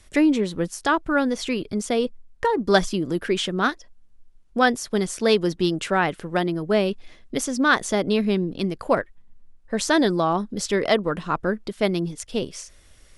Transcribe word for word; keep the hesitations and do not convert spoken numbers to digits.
Strangers would stop her on the street and say, "God bless you, Lucretia Mott." Once, when a slave was being tried for running away, Missus Mott sat near him in the court, her son-in-law, Mister Edward Hopper, defending his case.